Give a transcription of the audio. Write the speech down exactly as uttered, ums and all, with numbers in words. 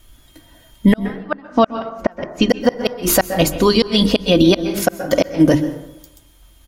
No hay una forma establecida de realizar un estudio de ingeniería de front-end.